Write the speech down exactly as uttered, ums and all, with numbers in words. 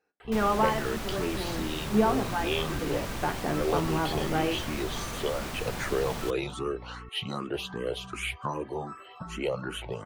You know, a lot of Better people listening, Tracy we all have vitamins and to expect on some let me level, tell you, right? she is such a trailblazer. She understands the struggle. She understands